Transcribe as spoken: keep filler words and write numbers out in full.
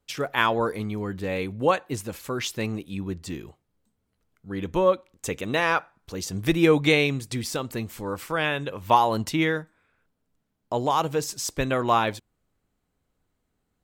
extra hour in your day, what is the first thing that you would do? Read a book, take a nap, play some video games, do something for a friend, volunteer. A lot of us spend our lives